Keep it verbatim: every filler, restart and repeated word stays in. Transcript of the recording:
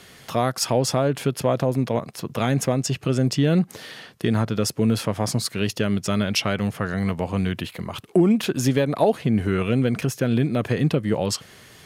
Beitragshaushalt für zweitausenddreiundzwanzig präsentieren. Den hatte das Bundesverfassungsgericht ja mit seiner Entscheidung vergangene Woche nötig gemacht. Und Sie werden auch hinhören, wenn Christian Lindner per Interview aus